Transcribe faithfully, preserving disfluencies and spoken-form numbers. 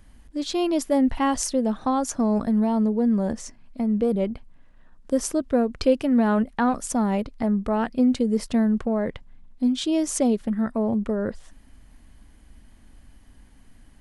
The chain is then passed through the hawse hole and round the windlass, and bitted; the slip rope taken round outside and brought into the stern port, and she is safe in her old berth.